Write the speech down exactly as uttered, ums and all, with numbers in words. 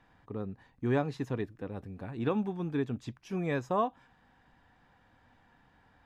그런 요양시설이라든가 이런 부분들에 좀 집중해서